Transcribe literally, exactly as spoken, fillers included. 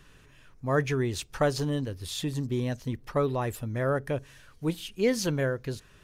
Marjorie is president of the Susan B. Anthony Pro-Life America, which is America's